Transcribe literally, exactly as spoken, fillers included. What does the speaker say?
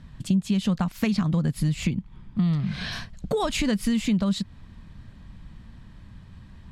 已经接受到非常多的资讯，嗯，过去的资讯都是